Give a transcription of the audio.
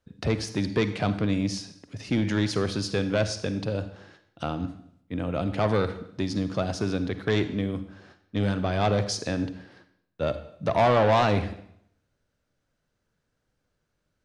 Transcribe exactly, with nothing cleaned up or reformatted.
it takes these big companies with huge resources to invest into, um, you know, to uncover these new classes and to create new, new antibiotics, and the the R O I